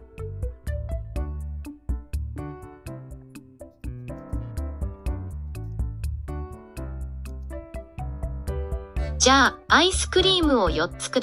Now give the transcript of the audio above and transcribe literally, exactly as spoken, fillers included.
じゃあ、アイスクリームをよっつください。